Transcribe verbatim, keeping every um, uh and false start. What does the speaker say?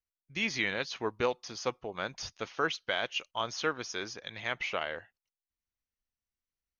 These units were built to supplement the first batch on services in Hampshire.